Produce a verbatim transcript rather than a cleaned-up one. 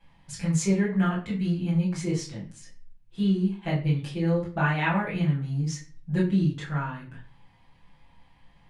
was considered not to be in existence. He had been killed by our enemies, the Bee tribe.